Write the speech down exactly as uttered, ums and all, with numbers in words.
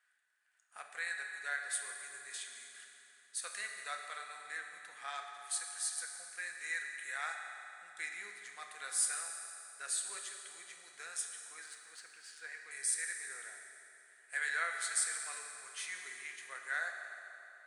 Aprenda a cuidar da sua vida neste livro. Só tenha cuidado para não ler muito rápido. Você precisa compreender o que há um período de maturação da sua atitude e mudança de coisas que você precisa reconhecer e melhorar. É melhor você ser uma locomotiva e ir devagar